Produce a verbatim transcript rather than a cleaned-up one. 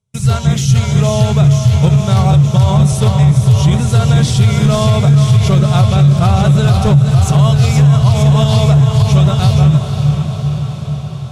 زن شیرابش ام عباس و شیر زن شیرابش شد ابوالفضل تو ساقی آبش شد ابوالفضل